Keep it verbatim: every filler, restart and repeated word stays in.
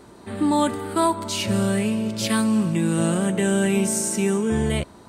một góc trời trăng nửa đời siêu lệ.